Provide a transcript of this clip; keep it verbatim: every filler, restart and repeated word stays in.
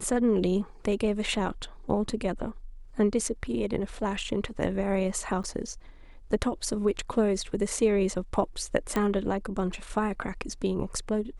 Suddenly they gave a shout all together, and disappeared in a flash into their various houses, the tops of which closed with a series of pops that sounded like a bunch of firecrackers being exploded.